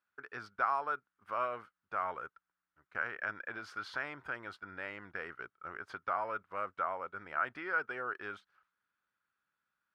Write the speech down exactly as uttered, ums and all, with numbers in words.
is Dalet Vav Dalet. Okay, and it is the same thing as the name David. It's a Dalet Vav Dalet, and the idea there is